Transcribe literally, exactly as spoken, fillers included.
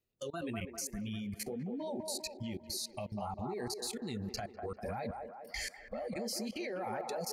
eliminates the need for most use of lavaliers, certainly in the type of work that I do. Well, you'll see here, I just